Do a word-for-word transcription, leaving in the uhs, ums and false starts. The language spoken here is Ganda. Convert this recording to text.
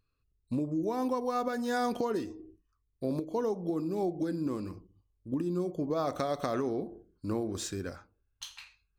Mu buwangwa bw'Abanyankole, omukolo gwonna ogw'ennono gulina okubaako akalo n'obusera.